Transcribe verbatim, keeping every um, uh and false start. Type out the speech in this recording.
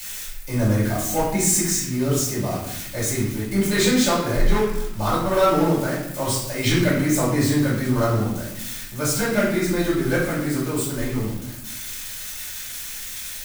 In America छियालीस years के बाद ऐसे इन्फ्लेशन शब्द है जो भारत में बड़ा नोन होता है और Asian countries south Asian countries में बड़ा नोन होता है, वेस्टर्न कंट्रीज में जो डेवलप कंट्रीज होते हैं उसमें नहीं नोन होता है।